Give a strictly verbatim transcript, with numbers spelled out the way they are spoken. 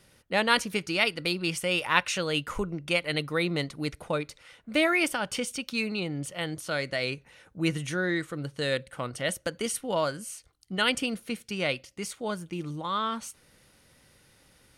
Now, in nineteen fifty-eight, the B B C actually couldn't get an agreement with, quote, various artistic unions, and so they withdrew from the third contest. But this was nineteen fifty-eight. This was the last